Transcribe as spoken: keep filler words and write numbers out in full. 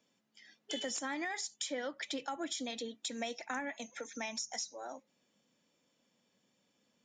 The designers took the opportunity to make other improvements as well.